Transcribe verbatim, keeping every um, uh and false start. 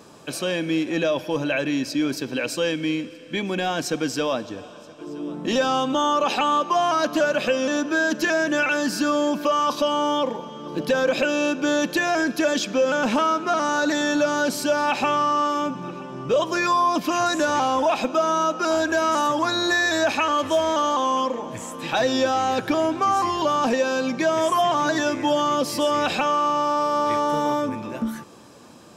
العصيمي إلى أخوه العريس يوسف العصيمي بمناسبة زواجه. يا مرحبا ترحيبة عز وفخر، ترحيبة تشبه مالي السحاب، بضيوفنا واحبابنا واللي حضر، حياكم الله يا القرايب والصحاب.